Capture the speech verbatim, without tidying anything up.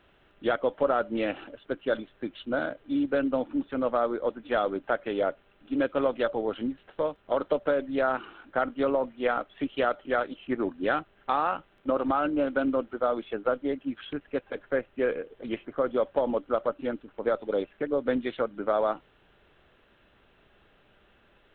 jako poradnie specjalistyczne i będą funkcjonowały oddziały takie jak ginekologia, położnictwo, ortopedia, kardiologia, psychiatria i chirurgia, a normalnie będą odbywały się zabiegi. Wszystkie te kwestie, jeśli chodzi o pomoc dla pacjentów powiatu grajewskiego, będzie się odbywała